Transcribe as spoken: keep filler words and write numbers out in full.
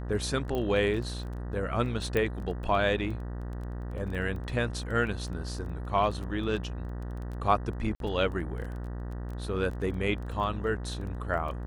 Their simple ways, their unmistakable piety, and their intense earnestness in the cause of religion caught the people everywhere, so that they made converts in crowds.